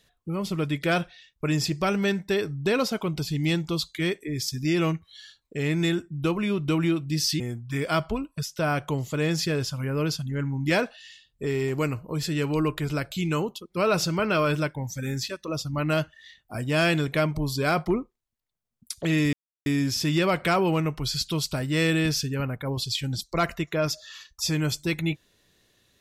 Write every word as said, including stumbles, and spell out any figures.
Hoy vamos a platicar principalmente de los acontecimientos que eh, se dieron en el W W D C de Apple, esta conferencia de desarrolladores a nivel mundial. Eh, bueno, hoy se llevó lo que es la keynote. Toda la semana es la conferencia, toda la semana allá en el campus de Apple. Eh, eh, se lleva a cabo, bueno, pues estos talleres, se llevan a cabo sesiones prácticas, sesiones técnicas